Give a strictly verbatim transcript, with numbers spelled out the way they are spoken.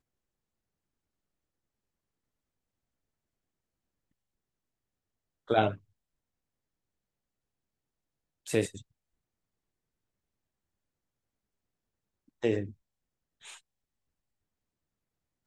Claro, sí, sí, sí.